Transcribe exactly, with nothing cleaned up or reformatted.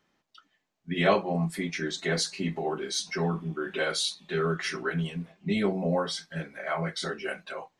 The album features guest keyboardists Jordan Rudess, Derek Sherinian, Neal Morse and Alex Argento.